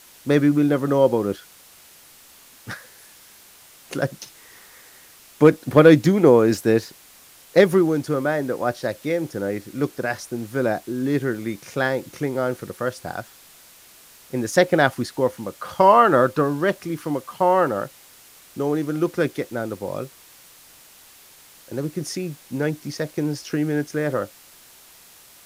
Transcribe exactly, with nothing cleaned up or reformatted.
maybe we'll never know about it. Like, but what I do know is that everyone to a man that watched that game tonight looked at Aston Villa literally clang, cling on for the first half. In the second half, we scored from a corner, directly from a corner. No one even looked like getting on the ball. And then we can see ninety seconds, three minutes later.